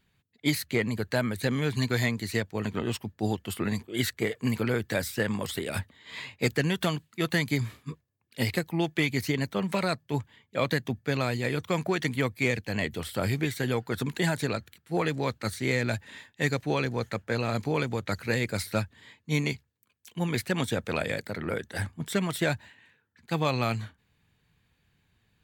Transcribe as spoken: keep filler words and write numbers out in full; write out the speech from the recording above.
iskee niin tämmöisiä, myös niin henkisiä puolia, niin joskus puhuttu, niin iskee niin löytää semmoisia. Että nyt on jotenkin, ehkä klubiikin siinä, että on varattu ja otettu pelaajia, jotka on kuitenkin jo kiertäneet jossain hyvissä joukkoissa, mutta ihan sillä puoli vuotta siellä, eikä puoli vuotta pelaa, puoli vuotta Kreikassa, niin, niin mun mielestä semmoisia pelaajia ei tarvitse löytää. Mutta semmoisia tavallaan